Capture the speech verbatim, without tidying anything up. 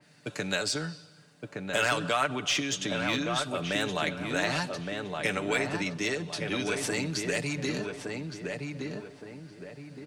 Nebuchadnezzar, and how God would choose to use a man like that in a way that he did to do the things that he did.